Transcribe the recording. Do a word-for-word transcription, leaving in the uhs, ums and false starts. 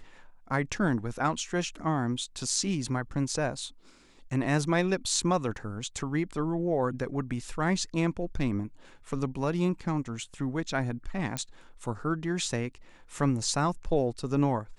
I turned with outstretched arms to seize my princess, and as my lips smothered hers to reap the reward that would be thrice ample payment for the bloody encounters through which I had passed for her dear sake from the South Pole to the North.